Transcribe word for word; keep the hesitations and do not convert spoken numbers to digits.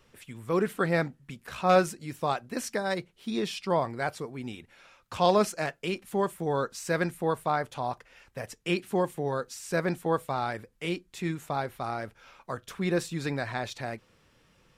If you voted for him because you thought, this guy, he is strong, that's what we need. Call us at eight four four, seven four five, talk. That's eight four four, seven four five, eight two five five. Or tweet us using the hashtag